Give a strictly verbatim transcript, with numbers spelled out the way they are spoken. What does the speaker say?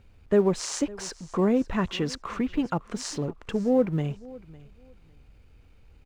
There were six grey patches creeping up the slope toward me.